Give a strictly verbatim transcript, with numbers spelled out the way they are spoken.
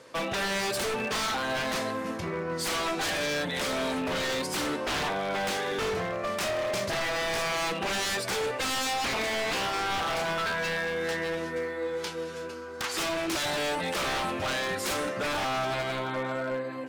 There's goodbye, so many long ways to die, long ways to die, so many long ways to die.